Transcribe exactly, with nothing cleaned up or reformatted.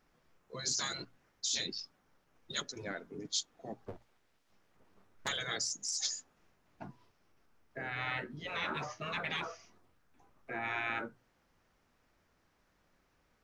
O yüzden şey, yapın yani bunu, hiç korkma. Halledersiniz. Ee, yine aslında biraz e,